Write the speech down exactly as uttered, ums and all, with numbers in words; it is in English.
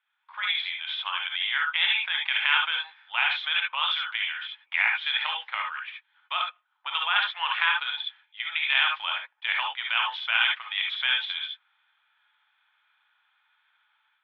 Crazy this time of the year. Anything can happen. Last-minute buzzer beaters. Gaps in health coverage. But when the last one happens, you need Aflac to help you bounce back from the expenses.